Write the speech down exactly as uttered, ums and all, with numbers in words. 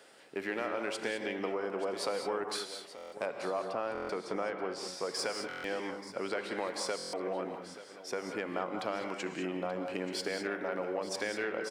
If you're not understanding the way the website works at drop time, so tonight was like seven p m It was actually more like seven oh one, seven p m Mountain Time, which would be nine p m Standard, nine oh one Standard. I